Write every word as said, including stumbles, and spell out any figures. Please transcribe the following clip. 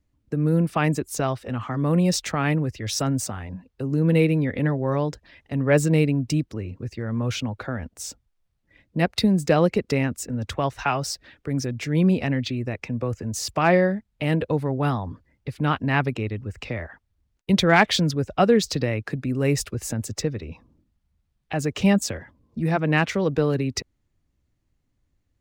The moon finds itself in a harmonious trine with your sun sign, illuminating your inner world and resonating deeply with your emotional currents. Neptune's delicate dance in the twelfth house brings a dreamy energy that can both inspire and overwhelm, if not navigated with care. Interactions with others today could be laced with sensitivity. As a Cancer, you have a natural ability to